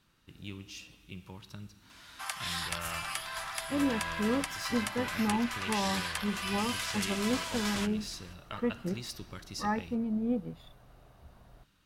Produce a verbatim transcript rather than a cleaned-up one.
huge, important, and uh, Emerson is best known for his work as a literary critic, writing in Yiddish.